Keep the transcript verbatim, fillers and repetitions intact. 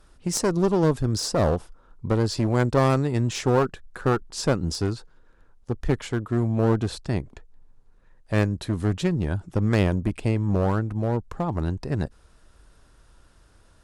He said little of himself, but as he went on in short, curt sentences, the picture grew more distinct, and to Virginia the man became more and more prominent in it.